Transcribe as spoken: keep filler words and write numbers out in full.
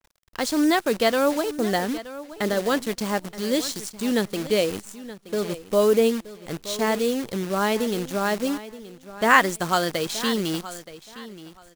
I shall never get her away from them, and I want her to have delicious do-nothing days, filled with boating and chatting and riding and driving. That is the holiday she needs.